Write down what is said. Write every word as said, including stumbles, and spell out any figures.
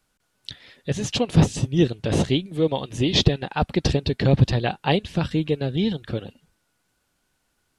Es ist schon faszinierend, dass Regenwürmer und Seesterne abgetrennte Körperteile einfach regenerieren können.